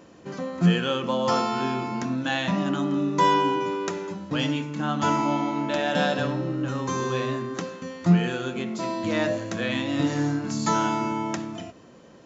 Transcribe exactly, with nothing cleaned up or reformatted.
Little boy blue, man on the moon, when you coming home, Dad, I don't know when. We'll get together then, son.